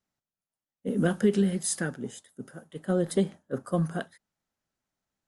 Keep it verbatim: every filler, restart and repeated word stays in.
It rapidly established the practicality of compact